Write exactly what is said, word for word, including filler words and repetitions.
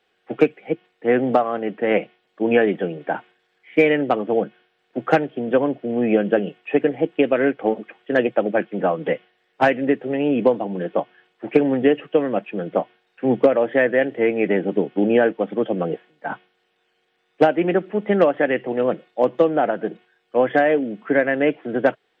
북핵 핵 대응 방안에 대해 논의할 예정입니다. 씨엔엔 방송은 북한 김정은 국무위원장이 최근 핵 개발을 더욱 촉진하겠다고 밝힌 가운데 바이든 대통령이 이번 방문에서 북핵 문제에 초점을 맞추면서 중국과 러시아에 대한 대응에 대해서도 논의할 것으로 전망했습니다. 블라디미르 푸틴 러시아 대통령은 어떤 나라든 러시아의 우크라이나 내 군사작